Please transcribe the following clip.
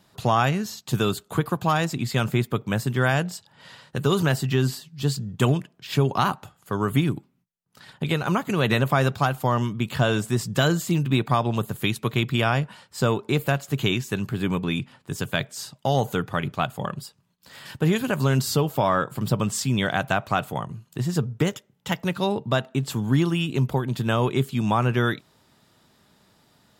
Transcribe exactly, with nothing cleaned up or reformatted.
replies to those quick replies that you see on Facebook Messenger ads, that those messages just don't show up for review. Again, I'm not going to identify the platform because this does seem to be a problem with the Facebook A P I. So if that's the case, then presumably this affects all third-party platforms. But here's what I've learned so far from someone senior at that platform. This is a bit technical, but it's really important to know if you monitor